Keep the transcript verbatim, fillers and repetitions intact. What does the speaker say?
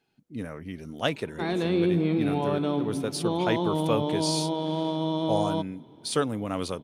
you know, he didn't like it or anything, but it, you know, there, there was that sort of hyper focus on certainly when I was a